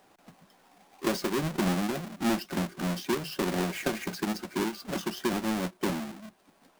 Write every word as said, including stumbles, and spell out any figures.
La següent comanda mostra informació sobre la xarxa sense fils associada al Tom.